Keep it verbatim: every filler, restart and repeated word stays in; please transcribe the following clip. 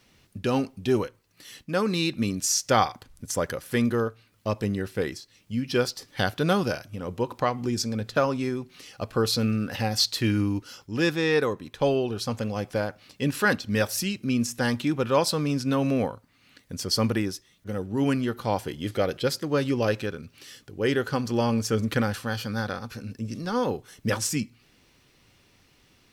Don't do it. No need means stop. It's like a finger up in your face. You just have to know that. You know, a book probably isn't going to tell you. A person has to live it or be told or something like that. In French, merci means thank you, but it also means no more. And so somebody is going to ruin your coffee. You've got it just the way you like it. And the waiter comes along and says, can I freshen that up? And you, no, merci.